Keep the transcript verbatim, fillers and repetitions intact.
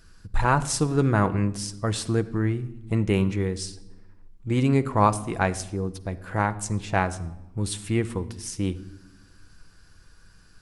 The paths of the mountains are slippery and dangerous, leading across the ice fields by cracks and chasms most fearful to see.